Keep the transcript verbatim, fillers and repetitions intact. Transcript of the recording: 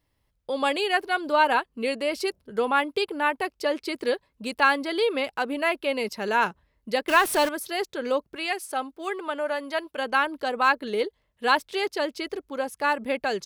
ओ मणि रत्नम द्वारा निर्देशित रोमांटिक नाटक चलचित्र गीतांजलि मे अभिनय कयने छलाह, जकरा सर्वश्रेष्ठ लोकप्रिय सम्पूर्ण मनोरञ्जन प्रदान करबाक लेल राष्ट्रीय चलचित्र पुरस्कार भेटल छल।